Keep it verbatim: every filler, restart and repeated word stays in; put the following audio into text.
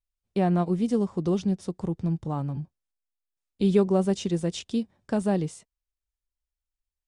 И она увидела художницу крупным планом. Ее глаза через очки казались